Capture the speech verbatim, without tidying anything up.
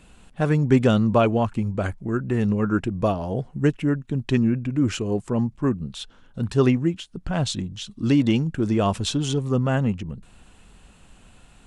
Having begun by walking backward in order to bow, Richard continued to do so from prudence until he reached the passage leading to the offices of the management.